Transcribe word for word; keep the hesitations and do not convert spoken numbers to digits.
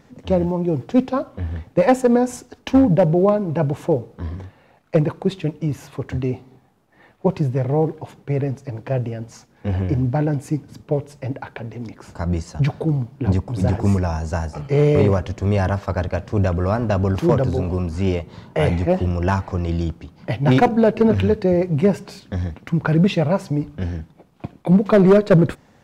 Kiari Mwangi on Twitter. Mm-hmm. The S M S two one one four four. Mm-hmm. And the question is for today, what is the role of parents and guardians mm-hmm. in balancing sports and academics? Kabisa. Jukumu la wazazi. Jukumu la wazazi. Eh. Kwa hiyo watutumia rafa katika two one one four four tuzungumzie eh. jukumu lako ni lipi. Eh. Na kabla tena tulete guest mm-hmm. tumkaribishe rasmi, mm-hmm. kumbuka liacha